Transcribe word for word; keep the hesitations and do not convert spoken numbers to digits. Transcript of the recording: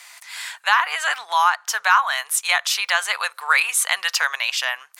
That is a lot to balance, yet she does it with grace and determination.